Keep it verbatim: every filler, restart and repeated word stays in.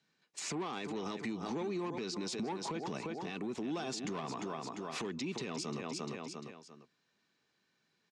Thrive will help you grow your business more quickly and with less drama. For details on the